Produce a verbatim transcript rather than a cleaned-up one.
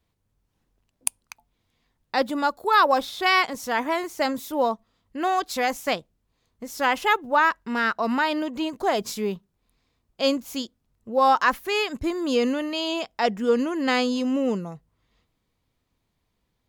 Adwumakuo a wɔhwɛ nsrahwɛ nsɛm soɔ no kyerɛ sɛ, nsrahwɛ boa ma ɔman no din kɔ akyire. Enti, wɔ afe mpem mmienu ne aduonu ɛnan yi mu no,